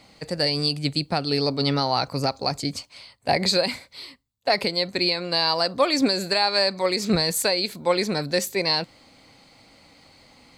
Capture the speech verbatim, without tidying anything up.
Teda jej niekde vypadli, lebo nemala ako zaplatiť. Takže také nepríjemné, ale boli sme zdravé, boli sme safe, boli sme v destinácii.